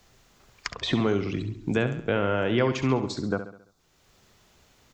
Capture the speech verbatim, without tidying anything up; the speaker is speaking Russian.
всю мою жизнь, да. Я очень много всегда